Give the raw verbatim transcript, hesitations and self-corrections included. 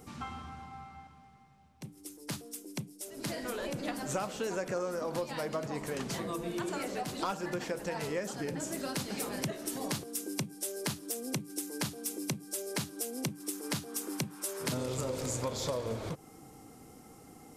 Zawsze zakazany owoc najbardziej kręci. A że doświadczenie jest, więc... Z Warszawy.